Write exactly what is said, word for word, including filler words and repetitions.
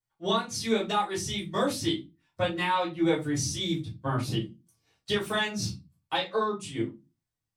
Once you have not received mercy, but now you have received mercy. Dear friends, I urge you,